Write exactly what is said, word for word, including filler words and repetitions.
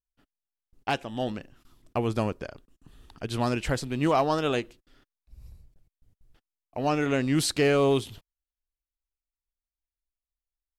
at the moment, I was done with that. I just wanted to try something new. I wanted to like, I wanted to learn new skills,